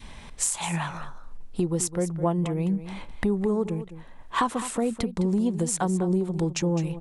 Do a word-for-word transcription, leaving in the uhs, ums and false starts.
"Sarah," he whispered, wondering, bewildered, half afraid to believe this unbelievable joy.